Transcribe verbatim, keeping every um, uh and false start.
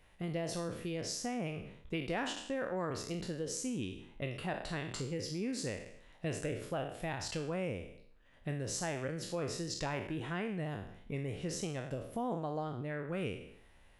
And as Orpheus sang, they dashed their oars into the sea, and kept time to his music, as they fled fast away. And the sirens' voices died behind them, in the hissing of the foam along their way.